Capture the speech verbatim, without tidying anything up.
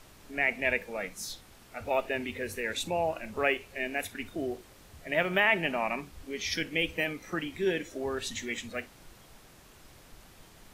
magnetic lights. I bought them because they are small and bright, and that's pretty cool. And they have a magnet on them, which should make them pretty good for situations like